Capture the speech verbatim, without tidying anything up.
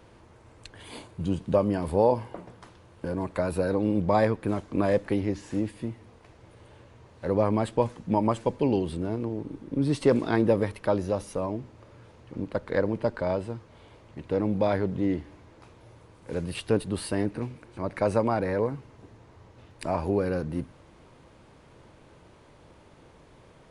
do, da minha avó. Era uma casa, era um bairro que na, na época em Recife era o bairro mais, mais populoso, né? Não, não existia ainda a verticalização, muita, era muita casa. Então era um bairro de, era distante do centro, chamado Casa Amarela. A rua era de